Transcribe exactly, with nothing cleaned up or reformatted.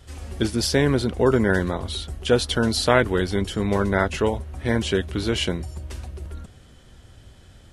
is the same as an ordinary mouse, just turned sideways into a more natural handshake position.